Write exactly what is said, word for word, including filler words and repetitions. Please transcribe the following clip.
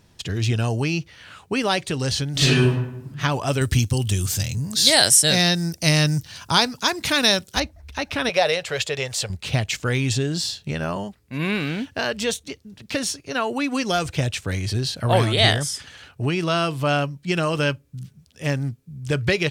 You know, we we like to listen to how other people do things. Yes, yeah, so. and and I'm I'm kind of I I kind of got interested in some catchphrases. You know, mm-hmm. uh, just because you know we, we love catchphrases around oh, yes. here. We love uh, you know the and the biggest